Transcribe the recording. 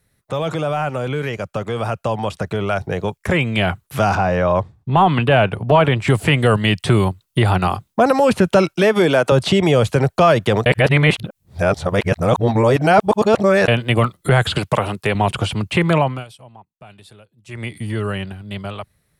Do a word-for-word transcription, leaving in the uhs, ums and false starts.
Tuolla on kyllä vähän noin lyriikat, on kyllä vähän tommoista kyllä. Niinku, Kringiä. Vähän joo. Mom, dad, why didn't you finger me too? Ihanaa. Mä en muista, että levyillä toi Jimmy olisi tehnyt kaiken, mutta... Eikä nimistä. Ja se on oikein, no kumloi nää noin. Niin kuin yhdeksänkymmentä prosenttia matskossa, mutta Jimmyllä on myös oma bändi sillä Jimmy Urine nimellä.